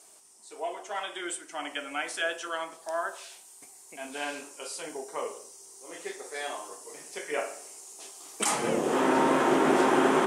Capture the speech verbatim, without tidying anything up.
So what we're trying to do is we're trying to get a nice edge around the part and then a single coat. Let me kick the fan on real quick. Yeah.